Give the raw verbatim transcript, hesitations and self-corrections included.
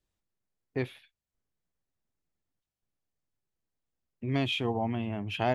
اف. ماشي، أربعمية مش عارف.